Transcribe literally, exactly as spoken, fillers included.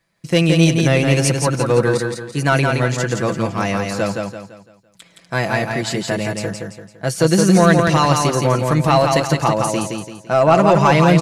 thing you need, no, you need the support of the voters. He's not even registered to vote in Ohio, so I, I appreciate that answer. Uh, so this is more into policy. We're going from politics to policy. Uh, a lot of Ohioans